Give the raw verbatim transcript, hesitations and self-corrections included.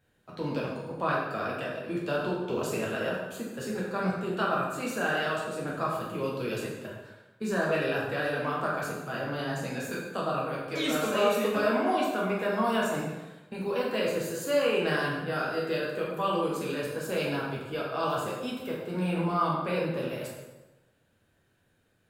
tuntenut koko paikkaa eikä yhtään tuttua siellä. Ja sitten sinne kannettiin tavarat sisään ja olisiko siinä kaffet juotu ja sitten isä ja veli lähti ajelemaan takaisinpäin ja mä jäin sinne sitten tavararöökkien kanssa istumaan. Ja mä muistan, miten nojasin niin kuin eteisessä seinään ja, ja tiedätkö, valuin silleen sitä seinää pitkin alas ja itketti niin maan penteleesti.